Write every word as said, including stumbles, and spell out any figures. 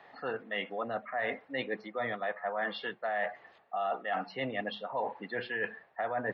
次美国呢派内阁级官员来台湾是在啊两千年的时候，也就是台湾的